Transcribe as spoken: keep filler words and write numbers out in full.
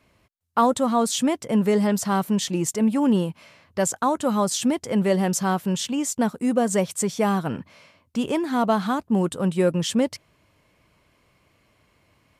Autohaus Schmidt in Wilhelmshaven schließt im Juni. Das Autohaus Schmidt in Wilhelmshaven schließt nach über sechzig Jahren. Die Inhaber Hartmut und Jürgen Schmidt